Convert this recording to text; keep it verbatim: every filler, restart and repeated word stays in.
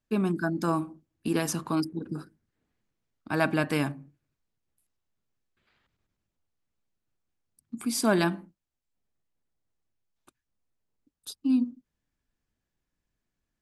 Que me encantó ir a esos conciertos, a la platea. Fui sola. Sí,